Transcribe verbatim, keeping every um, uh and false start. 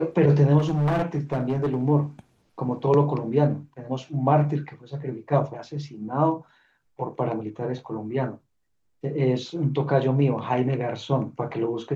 pero tenemos un mártir también del humor, como todo lo colombiano. Tenemos un mártir que fue sacrificado, fue asesinado por paramilitares colombianos. Es un tocayo mío, Jaime Garzón, para que lo busquen